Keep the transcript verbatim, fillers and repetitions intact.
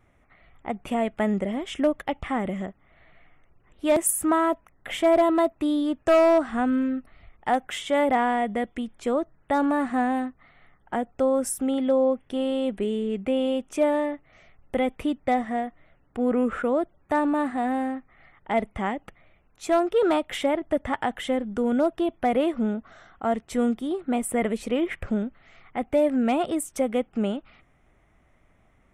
अध्याय पंद्रह श्लोक अठारह। यस्मात्क्षरमतीतोऽहम् अक्षरादपि चोत्तमः अतोऽस्मि लोके वेदे च प्रथितः पुरुषोत्तमः। अर्थात चूँकि मैं क्षर तथा अक्षर दोनों के परे हूँ और चूँकि मैं सर्वश्रेष्ठ हूँ, अतएव मैं इस जगत में